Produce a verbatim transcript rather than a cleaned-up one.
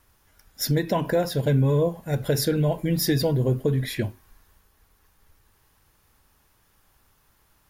Smetanka serait mort après seulement une saison de reproduction.